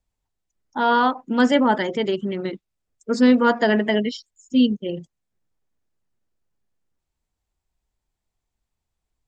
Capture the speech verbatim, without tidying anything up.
आ, मजे बहुत आए थे देखने में। उसमें भी बहुत तगड़े तगड़े सीन थे।